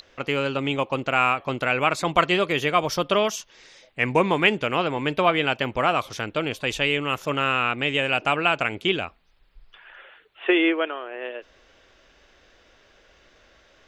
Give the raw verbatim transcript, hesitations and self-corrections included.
partido del domingo contra, contra el Barça, un partido que os llega a vosotros en buen momento, ¿no? De momento va bien la temporada, José Antonio, estáis ahí en una zona media de la tabla tranquila. Sí, bueno, eh,